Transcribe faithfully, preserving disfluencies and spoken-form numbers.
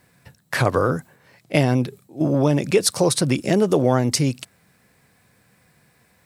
cover. And when it gets close to the end of the warranty,